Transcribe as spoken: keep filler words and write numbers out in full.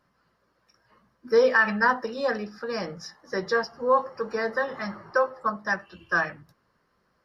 They are not really friends, they just work together and talk from time to time.